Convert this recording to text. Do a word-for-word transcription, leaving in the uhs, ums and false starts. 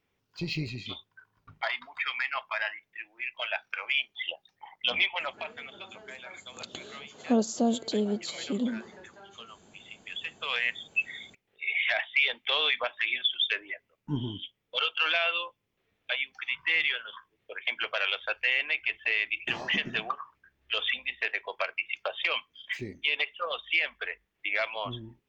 Sí, sí, sí, sí. Hay mucho menos para distribuir con las provincias. Lo mismo nos pasa a nosotros, que hay la recaudación provincial. Форсаж девять фильм. Con los municipios. Esto es eh, así en todo y va a seguir sucediendo. Uh-huh. Por otro lado, hay un criterio, en los, por ejemplo, para los A T N, que se distribuye según los índices de coparticipación. Sí. Y en esto siempre, digamos, uh-huh.